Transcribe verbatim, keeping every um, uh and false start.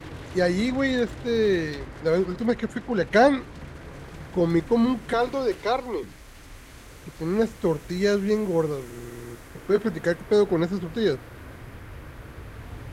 Y ahí, güey, este, la última vez que fui a Culiacán, comí como un caldo de carne. Que tiene unas tortillas bien gordas, güey. ¿Puedes platicar qué pedo con esas tortillas?